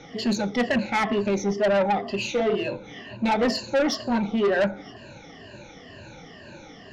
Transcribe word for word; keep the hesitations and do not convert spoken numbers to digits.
pictures of different happy faces that I want to show you. Now this first one here